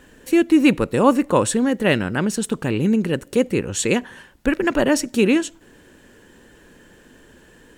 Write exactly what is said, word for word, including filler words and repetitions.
Οτιδήποτε οδικός ή με τρένο ανάμεσα στο Καλίνιγκραντ και τη Ρωσία πρέπει να περάσει κυρίως